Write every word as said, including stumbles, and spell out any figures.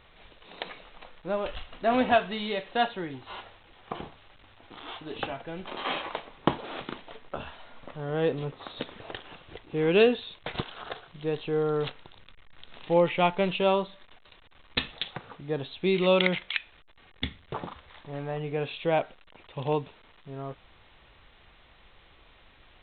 Then we, then we have the accessories for this shotgun. Alright, and let's, here it is. You get your four shotgun shells. You get a speed loader. And then you get a strap to hold, you know,